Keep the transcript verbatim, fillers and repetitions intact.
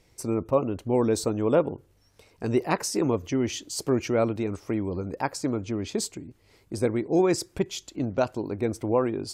an opponent more or less on your level. And the axiom of Jewish spirituality and free will, and the axiom of Jewish history, is that we always pitched in battle against warriors